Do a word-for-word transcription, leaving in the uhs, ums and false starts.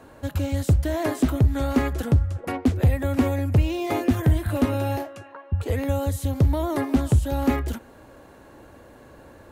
Que ya estés con otro, pero no olvides lo rico, bebé, que lo hacemos nosotros.